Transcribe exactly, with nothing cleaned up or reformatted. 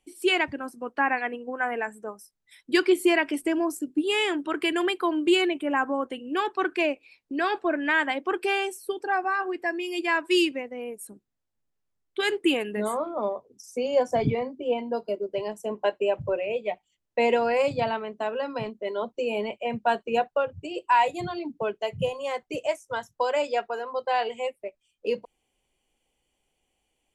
quisiera que nos votaran a ninguna de las dos. Yo quisiera que estemos bien, porque no me conviene que la voten, no porque, no por nada, es porque es su trabajo y también ella vive de eso. ¿Tú entiendes? No, sí, o sea, yo entiendo que tú tengas empatía por ella, pero ella lamentablemente no tiene empatía por ti. A ella no le importa que ni a ti, es más, por ella pueden votar al jefe y